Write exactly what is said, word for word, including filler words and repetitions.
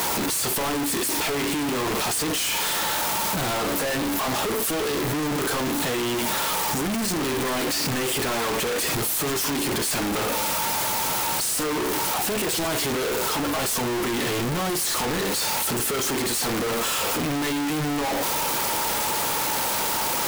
survives its perihelion passage, uh, then I'm hopeful it will become a reasonably bright naked eye object in the first week of December. So I think it's likely that Comet IceOne will be a nice comet for the first week of December, but maybe not